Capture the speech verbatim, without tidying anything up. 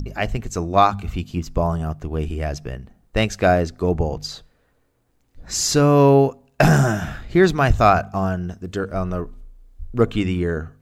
I think it's a lock if he keeps balling out the way he has been. Thanks, guys. Go Bolts. So here's my thought on the on the Rookie of the Year